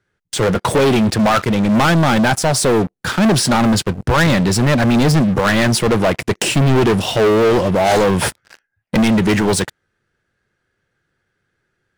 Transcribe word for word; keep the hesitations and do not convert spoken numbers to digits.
sort of equating to marketing. In my mind, that's also kind of synonymous with brand, isn't it? I mean, isn't brand sort of like the cumulative whole of all of an individual's